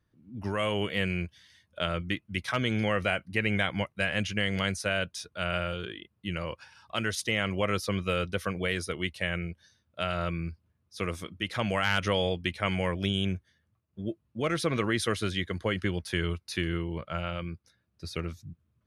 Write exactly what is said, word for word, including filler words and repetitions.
grow in uh, be, becoming more of that, getting that more, that engineering mindset, uh, you know, understand what are some of the different ways that we can um, sort of become more agile, become more lean. W- what are some of the resources you can point people to to um, to sort of